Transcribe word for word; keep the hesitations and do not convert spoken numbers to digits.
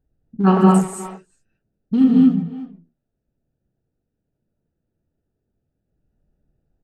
Nossa. Uhum.